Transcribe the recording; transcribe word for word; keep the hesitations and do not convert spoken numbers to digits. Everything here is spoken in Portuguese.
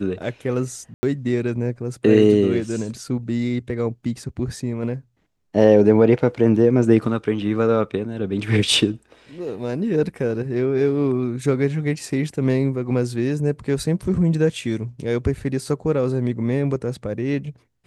Aquelas doideiras, né? Aquelas pernas de doida, né? Isso. De subir e pegar um pixel por cima, né? É, eu demorei pra aprender, mas daí quando eu aprendi valeu a pena, era bem divertido. Pô, maneiro, cara. Eu, eu joguei, joguei de Sage também algumas vezes, né? Porque eu sempre fui ruim de dar tiro. Aí eu preferia só curar os amigos mesmo, botar as paredes.